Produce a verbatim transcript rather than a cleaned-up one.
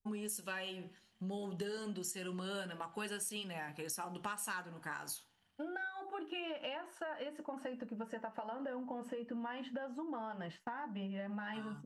como isso vai moldando o ser humano, uma coisa assim, né? Aquele saldo do passado, no caso. Não, porque essa, esse conceito que você está falando é um conceito mais das humanas, sabe? É mais, ah. assim,